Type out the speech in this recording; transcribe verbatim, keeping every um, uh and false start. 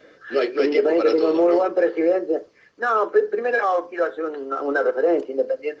No hay, no hay tiempo para todo, muy ¿no? Buen presidente. No, primero quiero hacer una, una referencia, Independiente